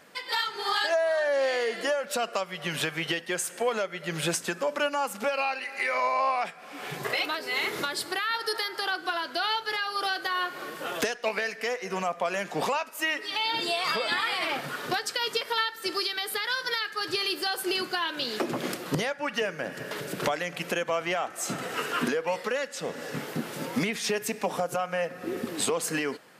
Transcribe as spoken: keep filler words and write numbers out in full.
Ей, дівчата, видим, що видите з поля, видим, що сте добре назбирали. Masz, masz правду, tento rok bola dobrá úroda. Tieto veľké idú na palenku. Chlapci? Nie, nie, nie. Počkajte, chlapci, budeme sa rovnako deliť so slivkami. Nebudeme. Palenky treba viac. Lebo prečo? My všetci pochádzame zo sliv.